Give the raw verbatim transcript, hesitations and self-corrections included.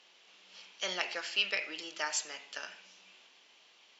and like your feedback really does matter.